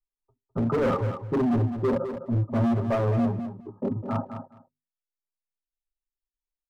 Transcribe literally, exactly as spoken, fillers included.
A girl sitting in a chair in front of the violin at the same time.